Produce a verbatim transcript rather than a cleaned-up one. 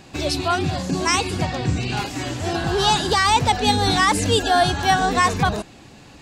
Знаете такое? Я это первый раз видела и первый раз попробовала.